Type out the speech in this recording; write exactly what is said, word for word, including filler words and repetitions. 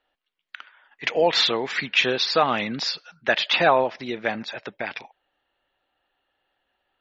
It also features signs that tell of the events at the battle.